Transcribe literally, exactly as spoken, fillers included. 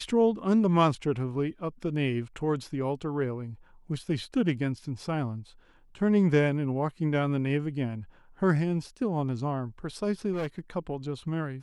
strolled undemonstratively up the nave towards the altar railing, which they stood against in silence, turning then and walking down the nave again, her hand still on his arm, precisely like a couple just married.